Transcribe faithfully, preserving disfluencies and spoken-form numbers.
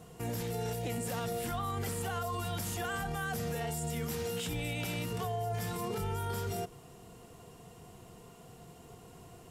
And I promise I will try my best to keep